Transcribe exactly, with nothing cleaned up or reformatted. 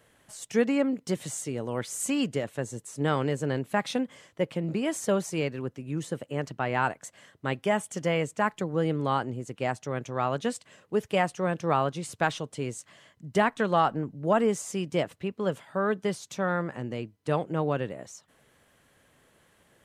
Clostridium difficile, or C. diff as it's known, is an infection that can be associated with the use of antibiotics. My guest today is Doctor William Lawton. He's a gastroenterologist with gastroenterology specialties. Doctor Lawton, what is C. diff? People have heard this term and they don't know what it is.